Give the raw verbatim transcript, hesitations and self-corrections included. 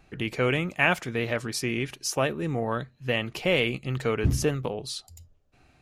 decoding after they have received slightly more than k encoded symbols.